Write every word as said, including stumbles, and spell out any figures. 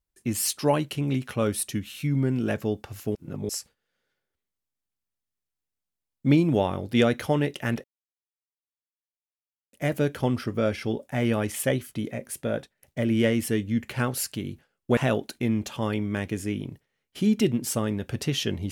is strikingly close to human-level performance. Meanwhile, the iconic and ever-controversial A I safety expert Eliezer Yudkowsky was held in Time magazine. He didn't sign the petition, he